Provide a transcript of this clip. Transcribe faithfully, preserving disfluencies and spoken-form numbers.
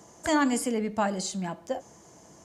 Annesiyle bir paylaşım yaptı.